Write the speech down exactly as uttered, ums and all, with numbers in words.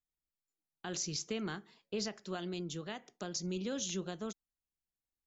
El sistema és actualment jugat pels millors jugadors del món.